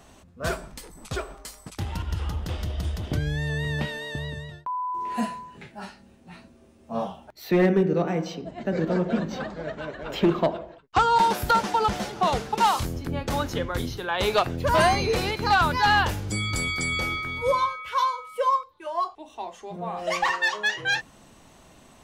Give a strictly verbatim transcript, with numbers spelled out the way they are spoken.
来。啊，虽然没得到爱情，但得到了病情，挺好。Hello， stop for the people，come on！ 今天跟我姐妹一起来一个成语挑战。波涛汹涌，不好说话。